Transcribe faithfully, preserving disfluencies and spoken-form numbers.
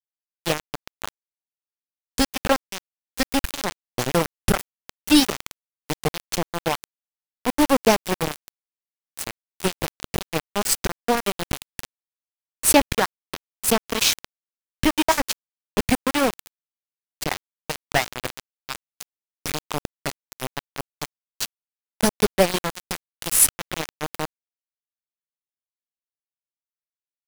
sia più alto, sia cresciuto, più vivace e più curioso. Certo, è bello, tanto bello che si